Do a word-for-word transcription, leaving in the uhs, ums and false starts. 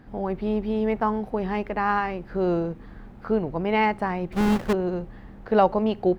โอ้ยพี่พี่ไม่ต้องคุยให้ก็ได้คือคือหนูก็ไม่แน่ใจพี่คือคือเราก็มีกลุ่ม